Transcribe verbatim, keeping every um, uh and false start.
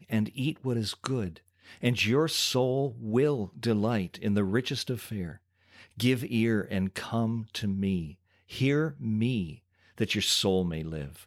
and eat what is good, and your soul will delight in the richest of fare. Give ear and come to me. Hear me, that your soul may live.